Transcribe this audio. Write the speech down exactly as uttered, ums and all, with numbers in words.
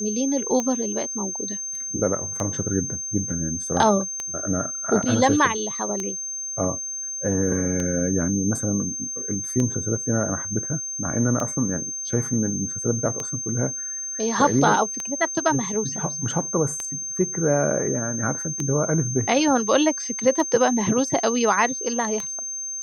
عاملين الاوفر اللي بقت موجوده. لا لا هو فعلا شاطر جدا جدا يعني الصراحه. اه انا انا شايف وبيلمع كده. اللي حواليه. اه آه، يعني مثلا في مسلسلات لينا انا حبيتها، مع ان انا اصلا يعني شايف ان المسلسلات بتاعته اصلا كلها هي هابطه تقريبا او فكرتها بتبقى مش مش مهروسه. ه- مش هابطه، بس فكره يعني عارفه انت اللي هو الف ب. ايوه انا بقول لك فكرتها بتبقى مهروسه قوي وعارف ايه اللي هيحصل.